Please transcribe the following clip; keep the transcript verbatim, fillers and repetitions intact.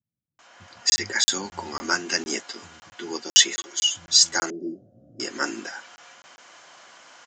Se casó con Amanda Nieto, tuvo dos hijos, Stanley y Amanda.